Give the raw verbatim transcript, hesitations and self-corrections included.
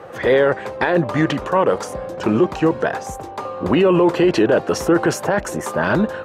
hair, and beauty products to look your best. We are located at the Circus Taxi stand,